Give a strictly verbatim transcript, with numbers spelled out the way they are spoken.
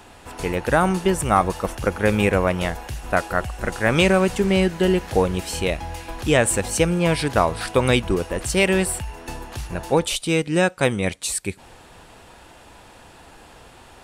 в Telegram без навыков программирования, так как программировать умеют далеко не все. Я совсем не ожидал, что найду этот сервис на почте для коммерческих